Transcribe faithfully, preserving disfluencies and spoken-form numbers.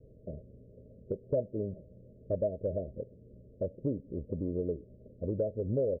that something about to happen. A speech is to be released. I'll be back with more